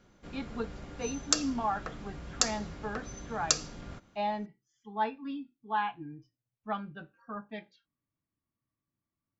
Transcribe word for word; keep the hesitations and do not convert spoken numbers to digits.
It was faintly marked with transverse stripes and slightly flattened from the perfect